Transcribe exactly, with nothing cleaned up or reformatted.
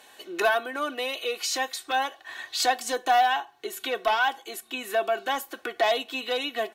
ग्रामीणों ने एक शख्स पर शक जताया। इसके बाद इसकी जबरदस्त पिटाई की गई।